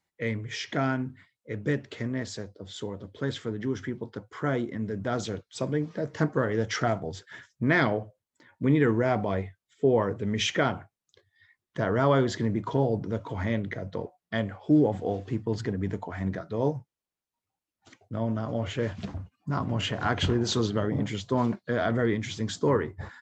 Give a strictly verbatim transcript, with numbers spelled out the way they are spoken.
a Mishkan, a Bet Knesset of sort, a place for the Jewish people to pray in the desert, something that temporary, that travels. Now, we need a rabbi for the Mishkan. That rabbi was going to be called the Kohen Gadol. And who of all people is going to be the Kohen Gadol? No, not Moshe. Not Moshe. Actually, this was a very interesting, a very interesting story.